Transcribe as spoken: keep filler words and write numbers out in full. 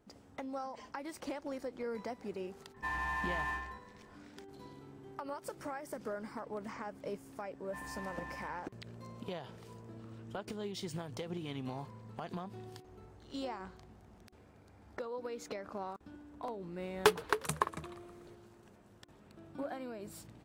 And well, I just can't believe that you're a deputy. Yeah. I'm not surprised that Bernhardt would have a fight with some other cat. Yeah. Luckily she's not a deputy anymore. Right, Mom? Yeah. Go away, Scareclaw. Oh, man. Well, anyways,